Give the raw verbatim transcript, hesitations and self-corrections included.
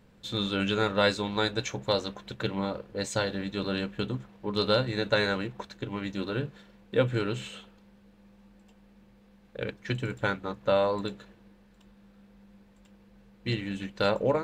Önceden Rise Online'da çok fazla kutu kırma vesaire videoları yapıyordum. Burada da yine Dynamite kutu kırma videoları yapıyoruz. Evet, kötü bir pendant daha aldık. Bir yüzük daha. Oran